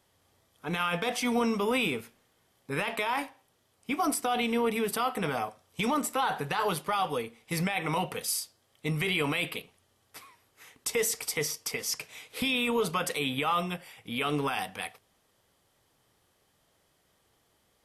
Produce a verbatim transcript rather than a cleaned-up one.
Now, I bet you wouldn't believe that that guy, he once thought he knew what he was talking about. He once thought that that was probably his magnum opus in video making. Tisk, tisk, tisk. He was but a young, young lad back then.